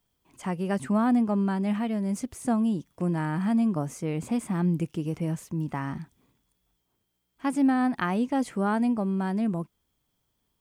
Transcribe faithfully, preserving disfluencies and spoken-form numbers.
자기가 좋아하는 것만을 하려는 습성이 있구나 하는 것을 새삼 느끼게 되었습니다. 하지만 아이가 좋아하는 것만을 먹